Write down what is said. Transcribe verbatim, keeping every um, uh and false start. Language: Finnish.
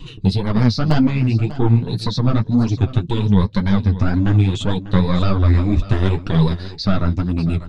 niin siinä on vähän sama meininki kuin itse asiassa monet muusikot on tehnyt, että näytetään monia soittajia ja laulajia yhtä aikaa ja saadaan tämmöinen niin